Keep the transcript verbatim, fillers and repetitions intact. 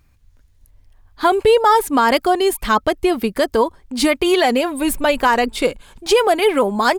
હમ્પીમાં સ્મારકોની સ્થાપત્ય વિગતો જટિલ અને વિસ્મયકારક છે, જે મને રોમાંચિત